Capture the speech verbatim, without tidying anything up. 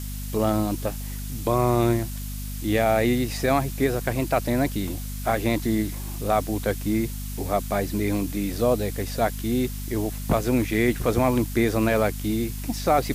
planta, banha. E aí isso é uma riqueza que a gente tá tendo aqui. A gente labuta aqui, o rapaz mesmo diz, ó, Deca, isso aqui eu vou fazer um jeito, fazer uma limpeza nela aqui. Quem sabe se